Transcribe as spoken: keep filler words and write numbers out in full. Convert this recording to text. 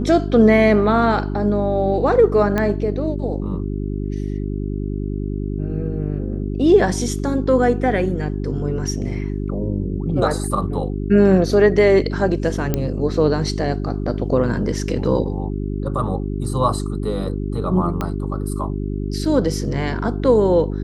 ちょっとね、まあ、あの、悪くはないけど、うん。うーん、いいアシスタントがいたらいいなって思いますね。おー、いいアまあ、シスタント。うん、それで萩田さんにご相談したかったところなんですけど、おー、やっぱりもう忙しくて手が回らないとかですか？そうですね。あと、